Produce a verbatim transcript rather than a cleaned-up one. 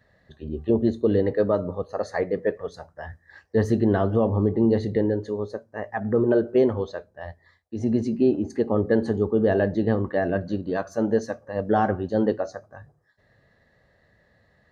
कीजिए, क्योंकि इसको लेने के बाद बहुत सारा साइड इफेक्ट हो सकता है, जैसे कि नाज़ुआ वॉमिटिंग जैसी टेंडेंसी हो सकता है, एब्डोमिनल पेन हो सकता है, किसी किसी की इसके कंटेंट से जो कोई भी एलर्जिक है उनके एलर्जिक रिएक्शन दे सकता है, ब्लर विजन दिखा सकता है।